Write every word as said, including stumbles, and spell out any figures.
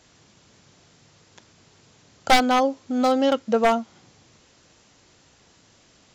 канал номер два